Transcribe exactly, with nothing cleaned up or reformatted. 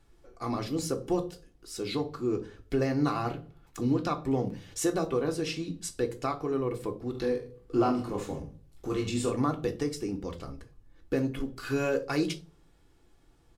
am ajuns să pot să joc plenar cu mult aplomb, se datorează și spectacolelor făcute la microfon, cu regizori mari pe texte importante. Pentru că aici